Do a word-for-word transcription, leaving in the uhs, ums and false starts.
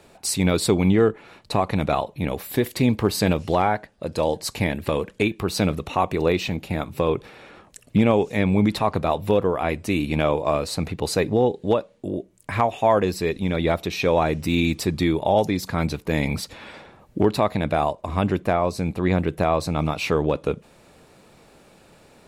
You know, so when you're talking about, you know, fifteen percent of black adults can't vote, eight percent of the population can't vote, you know, and when we talk about voter I D, you know, uh, some people say, well, what, how hard is it? You know, you have to show I D to do all these kinds of things. We're talking about one hundred thousand, three hundred thousand. I'm not sure what the